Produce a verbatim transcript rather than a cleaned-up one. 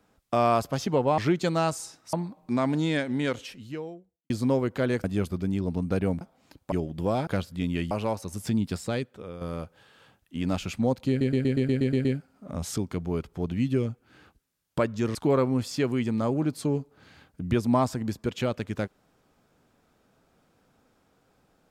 А, спасибо вам. Жите нас. На мне мерч Йоу из новой коллекции одежды Даниилом Бландарем. Йоу два. Каждый день я... Пожалуйста, зацените сайт э, и наши шмотки. Ссылка будет под видео. Поддерж... Скоро мы все выйдем на улицу. Без масок, без перчаток и так.